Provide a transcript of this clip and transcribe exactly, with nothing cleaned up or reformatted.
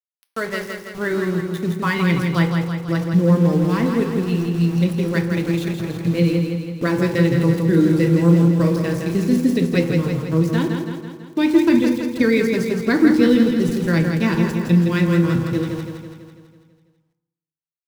further through to finding it like, like, like, like normal, why would we be making a recommendation to the committee rather than go through the normal process? Because this is exactly the process. So I guess I'm just curious as to why we're dealing with this under I guess, and why am I not dealing with it?